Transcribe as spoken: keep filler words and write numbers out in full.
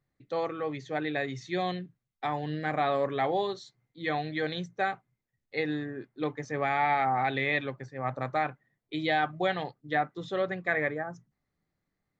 editor lo visual y la edición, a un narrador la voz y a un guionista el, lo que se va a leer, lo que se va a tratar. Y ya, bueno, ya tú solo te encargarías